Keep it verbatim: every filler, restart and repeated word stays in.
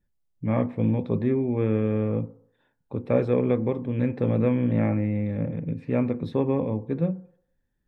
معاك في النقطة دي، وكنت عايز أقول لك برضو إن أنت مادام يعني في عندك إصابة أو كده،